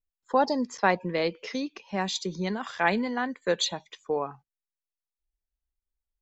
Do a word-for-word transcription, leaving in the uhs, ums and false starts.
Vor dem Zweiten Weltkrieg herrschte hier noch reine Landwirtschaft vor.